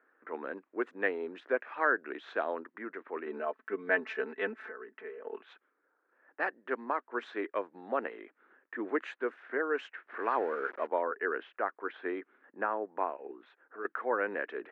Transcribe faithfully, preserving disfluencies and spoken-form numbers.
gentlemen with names that hardly sound beautiful enough to mention in fairy tales. That democracy of money to which the fairest flower of our aristocracy now bows her coroneted